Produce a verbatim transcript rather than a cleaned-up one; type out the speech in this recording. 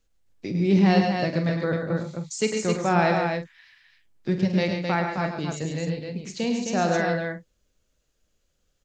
we had like a member of six or five, we can make five copies and then exchange each other.